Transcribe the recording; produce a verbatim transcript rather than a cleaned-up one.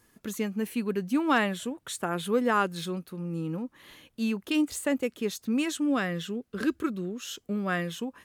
presente na figura de um anjo que está ajoelhado junto ao menino, e o que é interessante é que este mesmo anjo reproduz um anjo